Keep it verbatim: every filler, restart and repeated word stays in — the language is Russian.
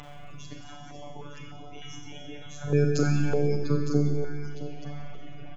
Это я, это ты.